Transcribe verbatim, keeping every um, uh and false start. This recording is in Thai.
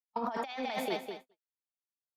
ของเขาแจ้งไปสิ